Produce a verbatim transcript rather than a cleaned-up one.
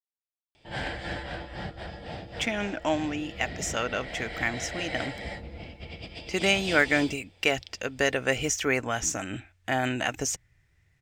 Patreon-only episode of True Crime Sweden. Today you are going to get a bit of a history lesson, and at the